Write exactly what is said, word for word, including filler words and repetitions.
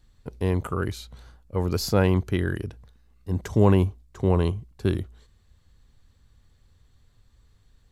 increase over the same period in twenty twenty-two.